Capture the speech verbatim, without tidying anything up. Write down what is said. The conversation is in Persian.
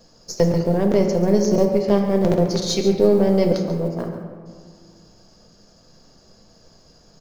کنم به احتمال زیاد میفهمن نوبت چی بوده و من نمیخوام بفهمم.